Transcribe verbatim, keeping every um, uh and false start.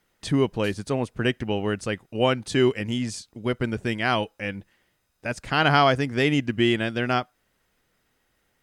Tua plays, it's almost predictable where it's like one, two, and he's whipping the thing out. And that's kind of how I think they need to be. And they're not